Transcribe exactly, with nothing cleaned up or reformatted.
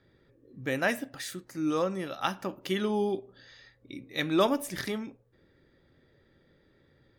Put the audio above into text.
בעיניי זה פשוט לא נראה טוב, כאילו הם לא מצליחים